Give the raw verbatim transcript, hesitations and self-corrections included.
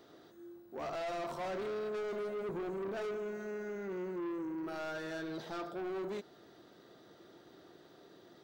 وآخرين منهم لما يلحقوا بهم